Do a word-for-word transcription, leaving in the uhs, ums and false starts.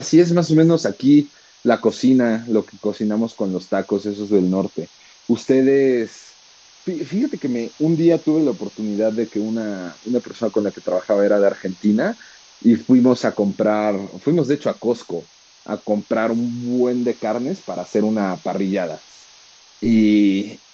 así es más o menos aquí la cocina, lo que cocinamos con los tacos, esos del norte. Ustedes, fíjate que me, un día tuve la oportunidad de que una, una persona con la que trabajaba era de Argentina y fuimos a comprar, fuimos de hecho a Costco a comprar un buen de carnes para hacer una parrillada. Y,